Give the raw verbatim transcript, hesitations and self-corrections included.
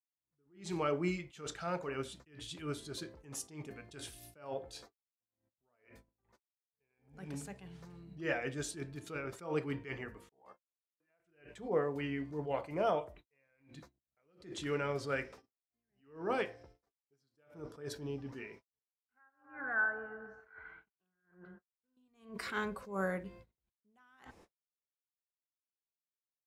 The reason why we chose Concord, it was it, it was just instinctive. It just felt right, like and, a second home. Yeah, it just it, it felt like we'd been here before. After that tour, we were walking out, and I looked at you, and I was like, "You were right. This is definitely the place we need to be." Having your values and meaning Concord.